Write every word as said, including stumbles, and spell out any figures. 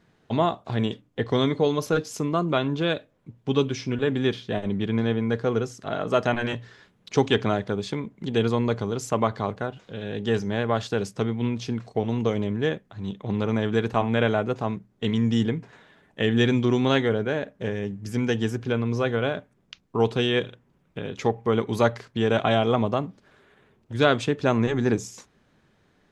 Ama hani ekonomik olması açısından bence bu da düşünülebilir. Yani birinin evinde kalırız. Aa, zaten hani çok yakın arkadaşım. Gideriz onda kalırız. Sabah kalkar e, gezmeye başlarız. Tabii bunun için konum da önemli. Hani onların evleri tam nerelerde tam emin değilim. Evlerin durumuna göre de e, bizim de gezi planımıza göre rotayı e, çok böyle uzak bir yere ayarlamadan güzel bir şey planlayabiliriz.